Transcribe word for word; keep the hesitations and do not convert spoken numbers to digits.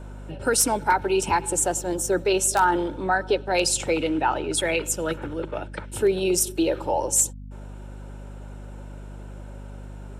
Personal property tax assessments are based on market price trade-in values, right? So like the Blue Book for used vehicles.